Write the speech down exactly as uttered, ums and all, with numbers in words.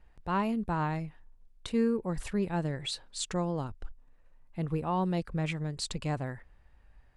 By and by, two or three others stroll up, and we all make measurements together.